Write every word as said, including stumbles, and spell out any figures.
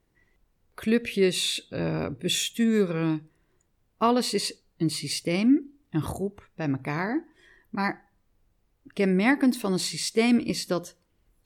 clubjes, uh, besturen. Alles is een systeem, een groep bij elkaar. Maar kenmerkend van een systeem is dat